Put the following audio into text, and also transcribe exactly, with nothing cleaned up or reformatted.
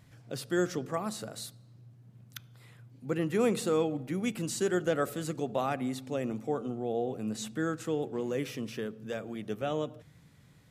a spiritual process. But in doing so, do we consider that our physical bodies play an important role in the spiritual relationship that we develop